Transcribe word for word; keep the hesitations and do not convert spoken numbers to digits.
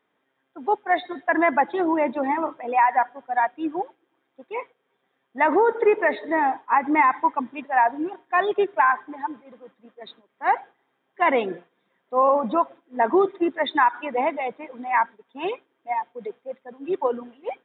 तो वो प्रश्न उत्तर में बचे हुए जो हैं वो पहले आज आपको कराती हूँ, ठीक है। लघु उत्तरी प्रश्न आज मैं आपको कंप्लीट करा दूंगी और कल की क्लास में हम दीर्घ उत्तरी प्रश्न उत्तर करेंगे। तो जो लघु उत्तरी प्रश्न आपके रह गए थे उन्हें आप लिखें, मैं आपको डिक्टेट करूंगी, बोलूंगी।